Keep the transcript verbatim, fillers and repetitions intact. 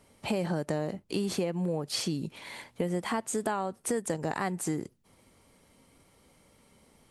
配合的一些默契，就是他知道这整个案子